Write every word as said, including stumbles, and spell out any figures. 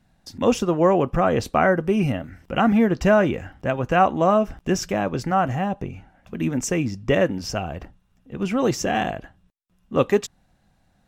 Most of the world would probably aspire to be him. But I'm here to tell you that without love, this guy was not happy. I would even say he's dead inside. It was really sad. Look, it's